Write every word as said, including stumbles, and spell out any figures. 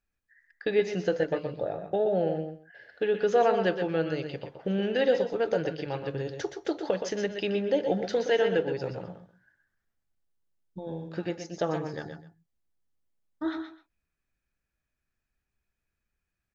그게 진짜 대박인 거야. 어. 그리고 그 사람들 보면은 이렇게 막 공들여서 꾸몄다는 느낌 안 들고 되게 툭툭 걸친 느낌인데 엄청 세련돼 보이잖아. 어, 그게 진짜 한지야.